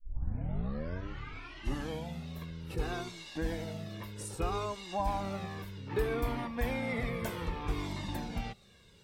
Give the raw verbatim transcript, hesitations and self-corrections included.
You can be someone new to me.